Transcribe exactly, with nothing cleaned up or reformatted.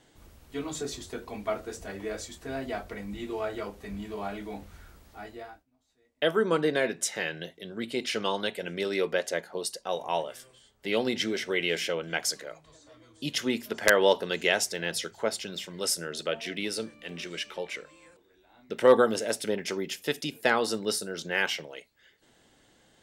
Yo no sé si usted comparte esta idea, si usted haya aprendido, haya obtenido algo, haya... Every Monday night at ten, Enrique Chemelnik and Emilio Betek host El Aleph, the only Jewish radio show in Mexico. Each week, the pair welcome a guest and answer questions from listeners about Judaism and Jewish culture. The program is estimated to reach fifty thousand listeners nationally.